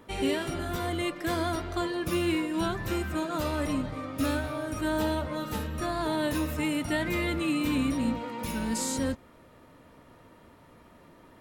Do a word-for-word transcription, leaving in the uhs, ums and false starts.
يا مالك قلبي وقطاري ماذا أختار في ترنيمي فالشد